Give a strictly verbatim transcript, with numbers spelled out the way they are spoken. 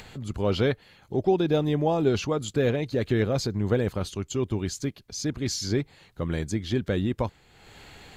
du projet. Au cours des derniers mois, le choix du terrain qui accueillera cette nouvelle infrastructure touristique s'est précisé, comme l'indique Gilles Payet, porte